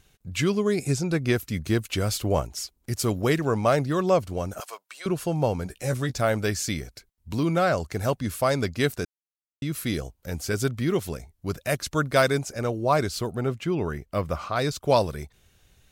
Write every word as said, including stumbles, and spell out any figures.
Jewelry isn't a gift you give just once. It's a way to remind your loved one of a beautiful moment every time they see it. Blue Nile can help you find the gift that you feel and says it beautifully, with expert guidance and a wide assortment of jewelry of the highest quality